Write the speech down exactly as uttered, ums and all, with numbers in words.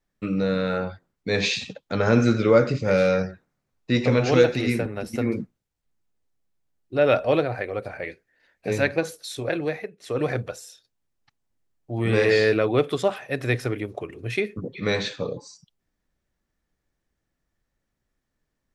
آه، ماشي، انا هنزل دلوقتي فتيجي طب كمان بقول شويه، لك ايه، تيجي استنى تيجي استنى. ون- لا لا، اقول لك على حاجه اقول لك على حاجه. هسألك ايه. بس سؤال واحد سؤال واحد بس. ماشي. ولو جاوبته صح انت تكسب اليوم كله، ماشي؟ ماشي خلاص.